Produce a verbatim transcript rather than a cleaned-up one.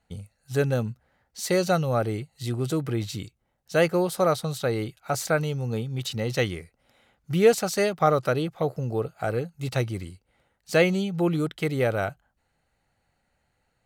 जोनोम से जानुवारि जिगुजौ ब्रैजि, जायखौ सरासनस्रायै आस्रानी मुङै मिथिनाय जायो, बियो सासे भारतारि फावखुंगुर आरो दिथागिरि, जायनि बलीवुड केरियारा